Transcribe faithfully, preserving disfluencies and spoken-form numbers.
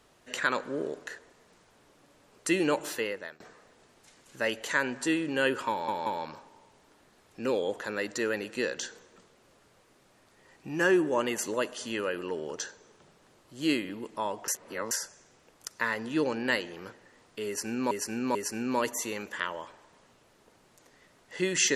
cannot walk. Do not fear them. They can do no harm, nor can they do any good. No one is like you, O Lord. You are glorious, and your name is, is, is mighty in power. Who should